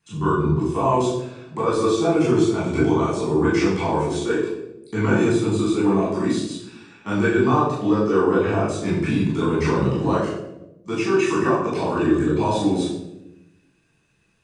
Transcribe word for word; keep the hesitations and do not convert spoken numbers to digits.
burdened with vows, but as the senators and diplomats of a rich and powerful state. In many instances, they were not priests, and they did not let their red hats impede their enjoyment of life. The church forgot the poverty of the apostles